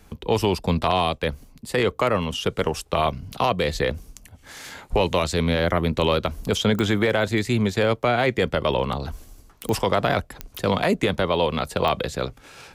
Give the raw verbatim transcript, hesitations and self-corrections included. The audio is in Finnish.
osuuskunta-aate, se ei ole kadonnut, se perustaa A B C-huoltoasemia ja ravintoloita, jossa nykyisin viedään siis ihmisiä jopa äitienpäivälounalle. Uskokaa tai älkää. Siellä on äitienpäivälounaat siellä A B C:llä.